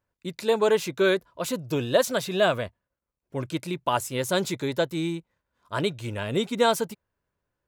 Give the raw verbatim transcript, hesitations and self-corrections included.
इतलें बरें शिकयत अशें धल्लेंच नाशिल्लें हावें. पूण कितली पासियेंसान शिकयता ती. आनी गिन्यानय कितें आसा ती.